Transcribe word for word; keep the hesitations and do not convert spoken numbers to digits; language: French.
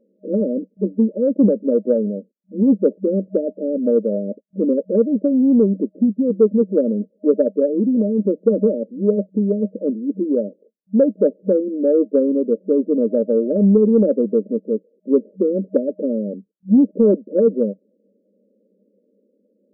And is the ultimate no-brainer. Use the Stamps dot com mobile app to know everything you need to keep your business running with up to eighty-nine percent off U S P S and U P S. Make the same no-brainer decision as over one million other businesses with Stamps dot com. Use code PROGRAM.